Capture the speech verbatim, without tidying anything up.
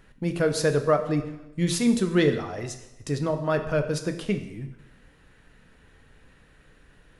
Miko said abruptly, "You seem to realize it is not my purpose to kill you."